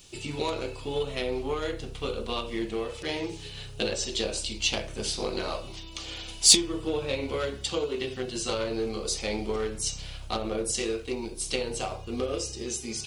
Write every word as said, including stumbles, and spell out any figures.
If you want a cool hangboard to put above your door frame, then I suggest you check this one out. Super cool hangboard, totally different design than most hangboards. Um, I would say the thing that stands out the most is these